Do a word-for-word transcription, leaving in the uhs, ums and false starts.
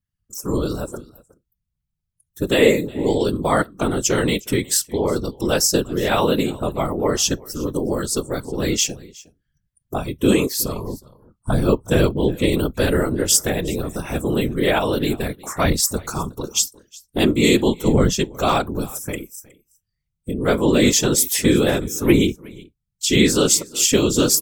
through eleven. Today, we'll embark on a journey to explore the blessed reality of our worship through the words of Revelation. By doing so, I hope that we'll gain a better understanding of the heavenly reality that Christ accomplished, and be able to worship God with faith. In Revelations two and three, Jesus shows us